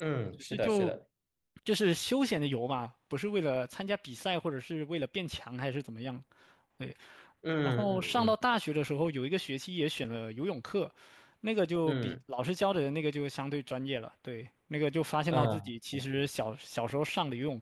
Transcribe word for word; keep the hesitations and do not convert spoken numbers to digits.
嗯，是的，是就的。就是休闲的游嘛，不是为了参加比赛或者是为了变强还是怎么样。对，然嗯后上到嗯嗯大学的时候，有一个学期也选了游泳课，那个就比嗯老师教的那个就相对专业了。对，那个就发现到自嗯己其实小小时候上的游泳